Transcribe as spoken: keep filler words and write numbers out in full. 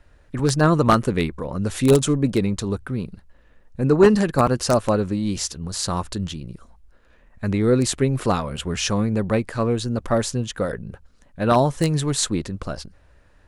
It was now the month of April, and the fields were beginning to look green, and the wind had got itself out of the east and was soft and genial, and the early spring flowers were showing their bright colours in the parsonage garden, and all things were sweet and pleasant.